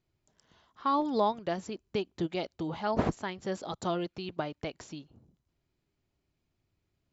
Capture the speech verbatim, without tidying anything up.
how long does it take to get to Health Sciences Authority by taxi